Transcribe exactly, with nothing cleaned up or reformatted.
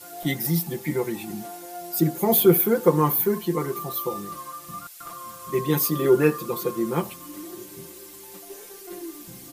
qui existe depuis l'origine. S'il prend ce feu comme un feu qui va le transformer, eh bien, s'il est honnête dans sa démarche,